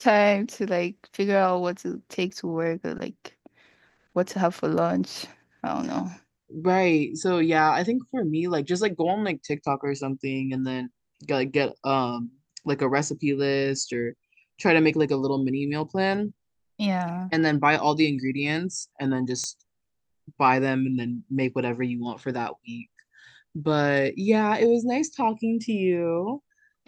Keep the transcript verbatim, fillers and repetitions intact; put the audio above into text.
time to like figure out what to take to work or like what to have for lunch. I don't know. Right. So yeah, I think for me, like just like go on like TikTok or something and then get like get um like a recipe list or try to make like a little mini meal plan Yeah. and then buy all the ingredients and then just buy them and then make whatever you want for that week. But yeah, it was nice talking to you.